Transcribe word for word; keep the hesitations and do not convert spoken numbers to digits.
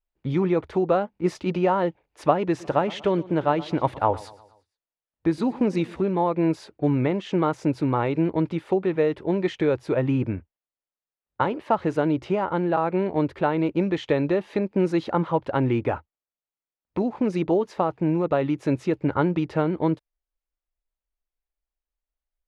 Juli-Oktober ist ideal, zwei bis drei Stunden reichen oft aus. Besuchen Sie frühmorgens, um Menschenmassen zu meiden und die Vogelwelt ungestört zu erleben. Einfache Sanitäranlagen und kleine Imbestände finden sich am Hauptanleger. Buchen Sie Bootsfahrten nur bei lizenzierten Anbietern und